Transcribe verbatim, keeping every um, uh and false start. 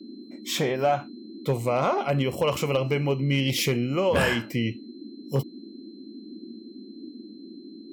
שאלה טובה, אני יכול לחשוב על הרבה מאוד מירי שלא הייתי